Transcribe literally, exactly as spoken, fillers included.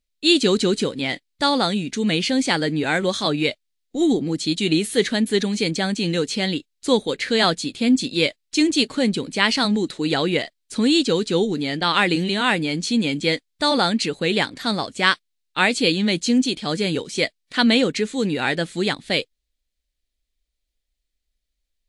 一九九九年，刀郎与朱梅生下了女儿罗皓月。乌鲁木齐距离四川资中县将近六千里，坐火车要几天几夜，经济困窘加上路途遥远。从一九九五年到二零零二年七年间，刀郎只回两趟老家，而且因为经济条件有限，他没有支付女儿的抚养费。